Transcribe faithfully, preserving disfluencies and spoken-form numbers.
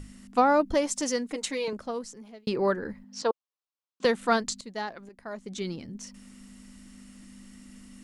Varro placed his infantry in close and heavy order, so their front to that of the Carthaginians.